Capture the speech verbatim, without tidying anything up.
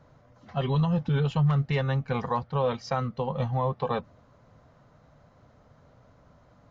Algunos estudiosos mantienen que el rostro del santo es un autorretrato.